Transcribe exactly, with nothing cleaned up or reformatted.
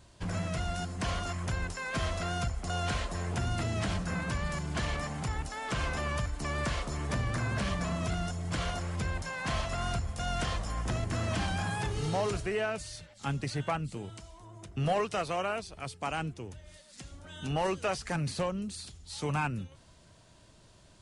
Molts dies anticipant-ho, moltes hores esperant-ho, moltes cançons sonant.